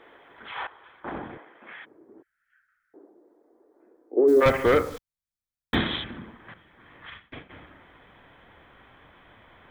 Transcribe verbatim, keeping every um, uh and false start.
All your effort